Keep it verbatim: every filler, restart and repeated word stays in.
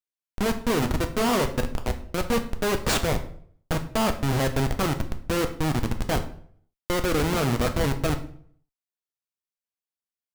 Looking to the brow of the pipe, the host spoke straight. I thought he had been come to serve him himself, so there were none but him.